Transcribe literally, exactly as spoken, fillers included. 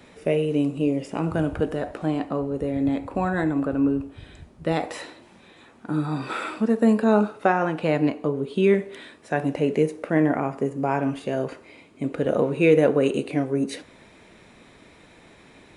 fading here. So I'm gonna put that plant over there in that corner, and I'm gonna move that, um, what that thing called? Filing cabinet over here. So I can take this printer off this bottom shelf and put it over here. That way it can reach